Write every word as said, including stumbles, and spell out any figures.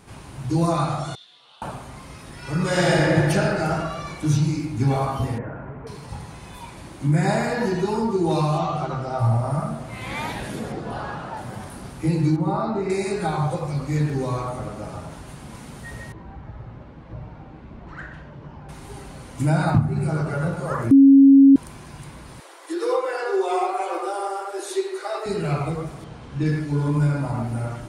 doa मैं पूछागा तुसी जवाब देना मैं जो दुआ करता हाँ हिंदुआ ने रब अगे दुआ करता मैं अपनी गल करना थोड़ी जो मैं दुआ करता सिखा की रब दे कोलों मैं मांगदा